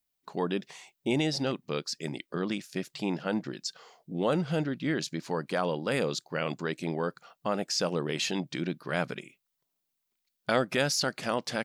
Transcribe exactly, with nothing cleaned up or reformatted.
recorded in his notebooks in the early fifteen hundreds, one hundred years before Galileo's groundbreaking work on acceleration due to gravity. Our guests are Caltech